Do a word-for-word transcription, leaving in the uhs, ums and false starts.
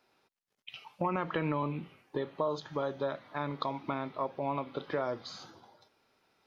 One afternoon they passed by the encampment of one of the tribes.